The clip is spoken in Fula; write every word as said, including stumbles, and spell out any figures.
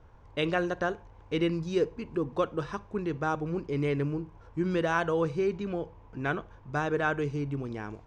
e ngal natal eɗen jiya ɓiɗɗo goɗɗo hakkude baaba mum e nene mum yummiraɗo o heedimo nano babiraɗo heedimo ñaamo